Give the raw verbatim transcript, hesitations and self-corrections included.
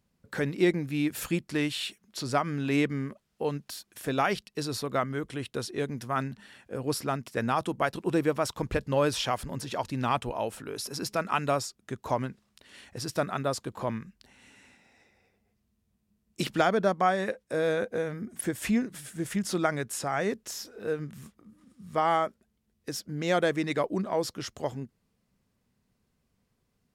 können irgendwie friedlich zusammenleben. Und vielleicht ist es sogar möglich, dass irgendwann Russland der NATO beitritt oder wir was komplett Neues schaffen und sich auch die NATO auflöst. Es ist dann anders gekommen. Es ist dann anders gekommen. Ich bleibe dabei, äh, für, viel, für viel zu lange Zeit äh, war es mehr oder weniger unausgesprochen